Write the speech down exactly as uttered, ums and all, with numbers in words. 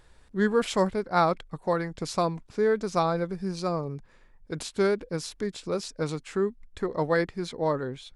We were sorted out according to some clear design of his own, and stood as speechless as a troop to await his orders.